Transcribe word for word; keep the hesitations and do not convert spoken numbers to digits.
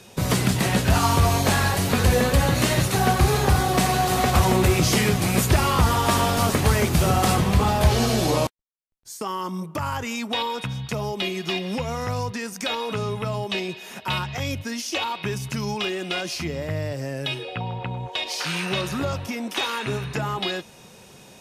Somebody once told me the world is gonna roll me. I ain't the sharpest tool in the shed. She was looking kind of dumb with